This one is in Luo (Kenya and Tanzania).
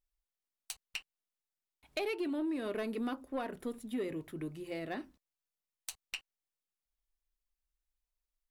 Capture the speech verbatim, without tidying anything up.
Ere gimomiyo rangi makwar thoth ji ohero tudo gi hera?